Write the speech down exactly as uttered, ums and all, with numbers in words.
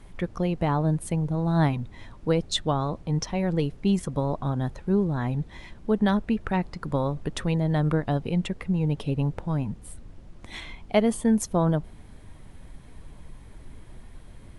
strictly balancing the line, which, while entirely feasible on a through line, would not be practicable between a number of intercommunicating points. Edison's phono